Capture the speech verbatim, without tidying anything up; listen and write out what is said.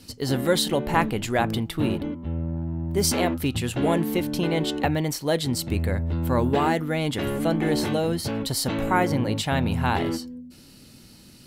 is a versatile package wrapped in tweed. This amp features one fifteen inch Eminence Legend speaker for a wide range of thunderous lows to surprisingly chimey highs.